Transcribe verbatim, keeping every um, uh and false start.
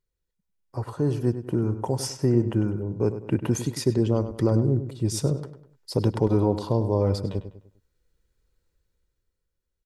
Après, je vais te conseiller de, bah, de te fixer déjà un planning qui est simple. Ça dépend de ton travail, ça dépend